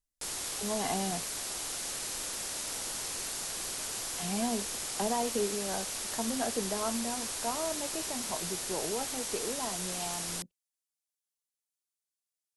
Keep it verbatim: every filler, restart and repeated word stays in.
À, à. À, ở đây thì, ờ, không đến nỗi từng đom đâu, có mấy cái căn hộ dịch vụ á, theo kiểu là nhà